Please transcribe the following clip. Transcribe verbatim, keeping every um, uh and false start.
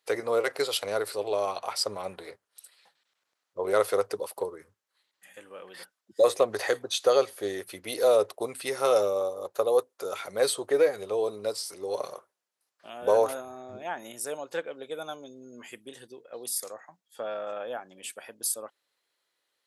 محتاج إن هو يركّز عشان يعرف يطلّع أحسن ما عنده يعني، أو يعرف يرتّب أفكاره يعني. حلو أوي ده. أنت أصلًا بتحب تشتغل في في بيئة تكون فيها بتاع دوّة حماس وكده، يعني اللي هو الناس اللي هو آآ power أنا يعني زي ما قُلت لك قبل كده أنا من مُحبّي الهدوء أوي الصراحة، فيعني مش باحب الصراحة